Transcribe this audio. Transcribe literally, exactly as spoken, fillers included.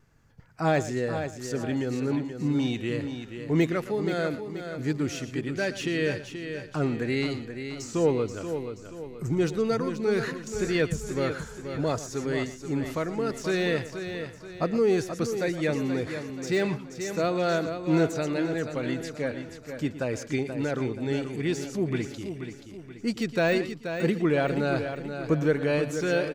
Азия, Азия в современном, современном мире. мире. У микрофона, микрофона ведущий передачи Андрей, Андрей Солодов. Солодов. В международных средствах массовой информации одной из постоянных тем стала национальная политика Китайской Народной Республики. И Китай регулярно подвергается